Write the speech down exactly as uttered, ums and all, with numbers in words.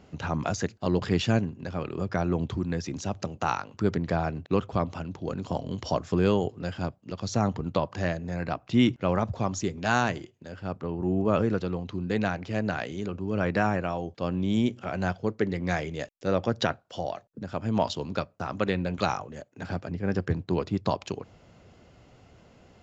ทำ asset allocation นะครับหรือว่าการลงทุนในสินทรัพย์ต่างๆเพื่อเป็นการลดความผันผวนของพอร์ตโฟลิโอนะครับแล้วก็สร้างผลตอบแทนในระดับที่เรารับความเสี่ยงได้นะครับเรารู้ว่าเอ้ยเราจะลงทุนได้นานแค่ไหนเรารู้ว่ารายได้เราตอนนี้อนาคตเป็นยังไงเนี่ยแล้วเราก็จัดพอร์ตนะครับให้เหมาะสมกับสามประเด็นดังกล่าวเนี่ยนะครับอันนี้ก็น่าจะเป็นตัวที่ตอบโจทย์